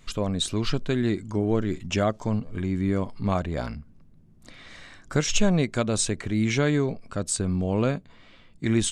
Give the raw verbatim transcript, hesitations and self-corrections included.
Štovani slušatelji, govori đakon Livio Marijan. Kršćani kada se križaju, kad se mole ili